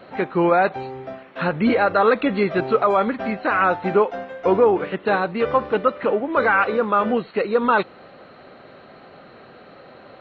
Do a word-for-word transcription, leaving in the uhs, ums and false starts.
ككوات هدي أدلك جيتو أوامرتي ساعاتيدو أوجو حتى هدي قفك ضدك أوجو مجا إيا ماموسك إيا مالك